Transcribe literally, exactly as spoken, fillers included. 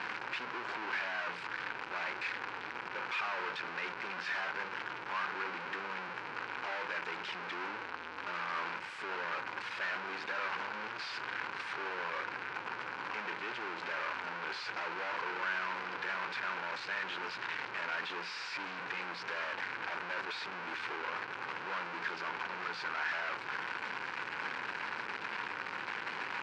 people who have, like, the power to make things happen aren't really doing all that they can do um, for families that are homeless, for individuals that are homeless. I walk around downtown Los Angeles and I just see things that I've never seen before. One, because I'm homeless and I have